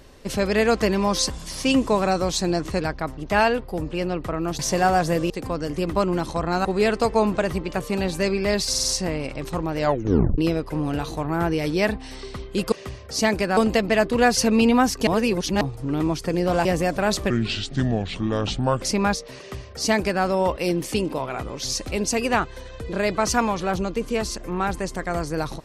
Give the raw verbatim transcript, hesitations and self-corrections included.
En febrero tenemos cinco grados en el C, la capital, cumpliendo el pronóstico heladas de diagnóstico del tiempo en una jornada cubierto con precipitaciones débiles eh, en forma de agua, nieve como en la jornada de ayer y con, se han quedado con temperaturas mínimas que no, no hemos tenido las días de atrás, pero insistimos, las máximas se han quedado en cinco grados. Enseguida repasamos las noticias más destacadas de la jornada.